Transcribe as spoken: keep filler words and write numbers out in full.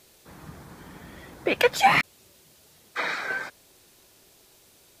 Pikachu!